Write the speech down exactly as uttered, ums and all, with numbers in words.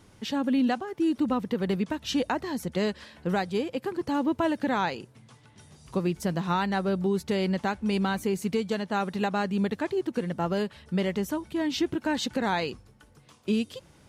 ශාවලින් ලබා දිය යුතු බවට වන විපක්ෂයේ අදහසට රජයේ එකඟතාව පළ කරයි. කොවිඩ් සඳහා නව බූස්ටර් එන්නතක් මේ මාසයේ සිට ජනතාවට ලබා දීමට කටයුතු කරන බව මෙරට සෞඛ්‍ය අංශය ප්‍රකාශ කරයි. ඒකි